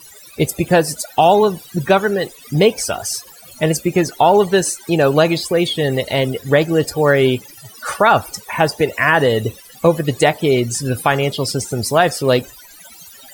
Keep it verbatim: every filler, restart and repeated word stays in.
It's because it's all of the government makes us. And it's because all of this, you know, legislation and regulatory cruft has been added over the decades of the financial system's life. So, like,